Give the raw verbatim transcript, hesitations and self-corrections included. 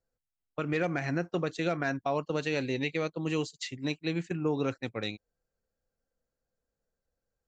पर मेरा मेहनत तो बचेगा, मैन पावर तो बचेगा, लेने के बाद तो मुझे उसे छीलने के लिए भी फिर लोग रखने पड़ेंगे।